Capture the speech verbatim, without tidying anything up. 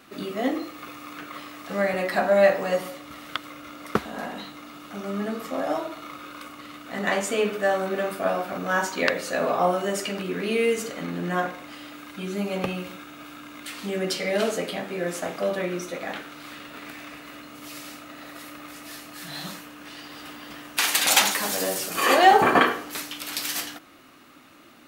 even. And we're going to cover it with uh, aluminum foil. And I saved the aluminum foil from last year, so all of this can be reused, and I'm not using any new materials that can't be recycled or used again. I'll cover this with foil.